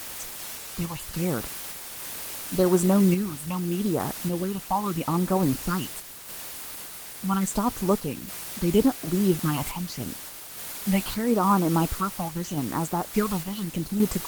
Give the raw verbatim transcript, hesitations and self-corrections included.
They were scared. There was no news, no media, no way to follow the ongoing fight. When I stopped looking, they didn't leave my attention. They carried on in my peripheral vision as that field of vision continued to